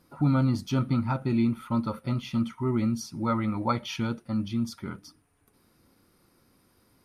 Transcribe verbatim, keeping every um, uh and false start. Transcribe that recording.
A woman is jumping happily in front of ancient ruins wearing a white shirt and jean skirt.